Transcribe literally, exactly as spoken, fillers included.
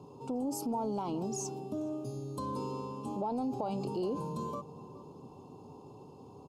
two small lines, one on point A